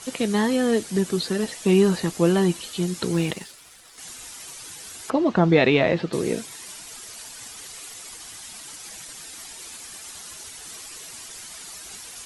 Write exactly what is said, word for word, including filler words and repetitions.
que nadie de, de tus seres queridos se acuerda de quién tú eres. ¿Cómo cambiaría eso tu vida?